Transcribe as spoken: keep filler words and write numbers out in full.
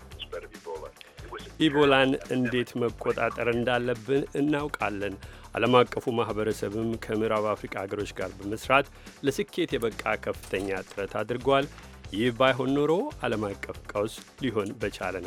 ኢቦላን እንዴት መቆጣጠር እንዳለብን እናውቃለን። ዓለም አቀፉ ማህበረሰብም ከምዕራብ አፍሪካ ሀገሮች ጋር በመስራት ለስኬት የበቃ ከፍተኛ ጥረት አድርጓል። ይህ ባይሆን ኖሮ ዓለም አቀፍ ቀውስ ሊሆን በቻለ